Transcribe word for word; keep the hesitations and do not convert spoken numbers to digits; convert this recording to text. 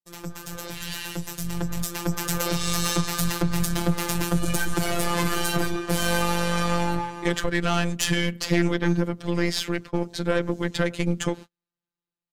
twenty-nine to ten, we don't have a police report today, but we're taking talk